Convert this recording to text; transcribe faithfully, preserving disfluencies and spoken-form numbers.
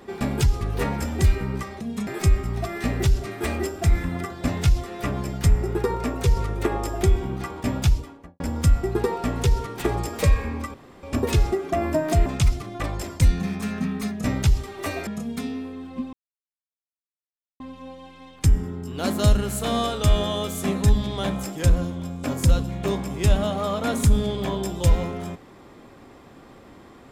نظر سالاسي أمتك تصدق يا رسول الله.